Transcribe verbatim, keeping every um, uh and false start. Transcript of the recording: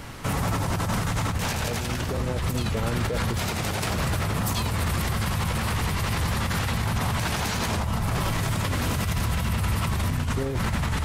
अब इनको मैं अपनी जान का